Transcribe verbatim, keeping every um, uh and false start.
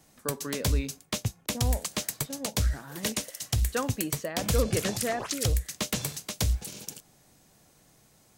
appropriately. Don't, don't cry. Don't be sad. Go get a tattoo.